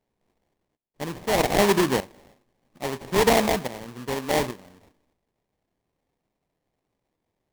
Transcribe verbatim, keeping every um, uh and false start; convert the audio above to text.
And instead, I will do this. I will tear down my barns and build larger ones.